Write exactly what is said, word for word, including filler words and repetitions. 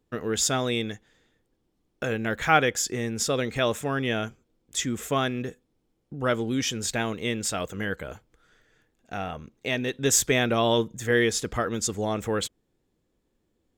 were selling uh, narcotics in Southern California to fund revolutions down in South America. Um, and it, this spanned all various departments of law enforcement.